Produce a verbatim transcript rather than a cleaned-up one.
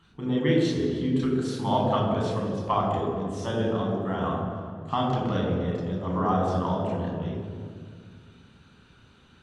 When they reached it, Hugh took a small compass from his pocket and set it on the ground, contemplating it and the horizon alternately.